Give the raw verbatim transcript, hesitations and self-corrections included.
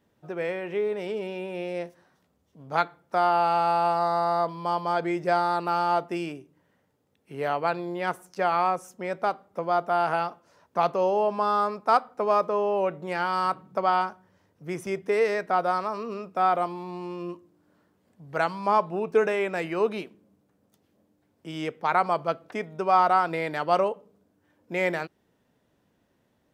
द्वेषिणी भक्ता मम विजानाति यवन्यश्चास्मि तत्त्वतः ततो मां तत्त्वतो ज्ञात्वा विसिते तदनन्तरं. బ్రహ్మభూతుడైన యోగి ఈ పరమ భక్తి ద్వారా నేనెవరో నేను